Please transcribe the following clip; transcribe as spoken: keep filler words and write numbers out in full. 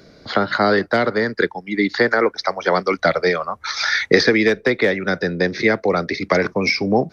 franja de tarde, entre comida y cena, lo que estamos llamando el tardeo, ¿no? Es evidente que hay una tendencia por anticipar el consumo